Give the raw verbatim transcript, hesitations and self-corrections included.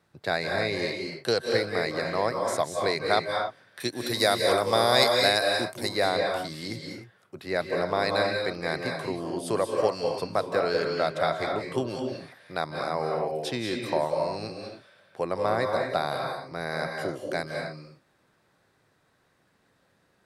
ใจให้เกิดเพลงใหม่อย่างน้อยสองเพลงครับคืออุทยานผลไม้และอุทยานผีอุทยานผลไม้นั้นเป็นงานที่ครูสุรพลสมบัติเจริญราชาเพลงลูกทุ่งนำเอาชื่อของผลไม้ต่างๆมาผูกกัน